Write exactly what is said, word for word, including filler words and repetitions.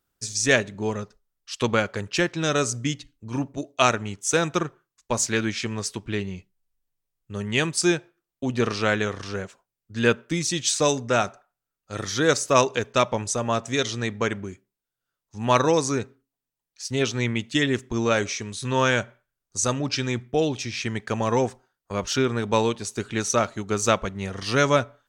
взять город, чтобы окончательно разбить группу армий «Центр» в последующем наступлении. Но немцы удержали Ржев. Для тысяч солдат Ржев стал этапом самоотверженной борьбы. В морозы, снежные метели в пылающем зное, замученные полчищами комаров в обширных болотистых лесах юго-западнее Ржева,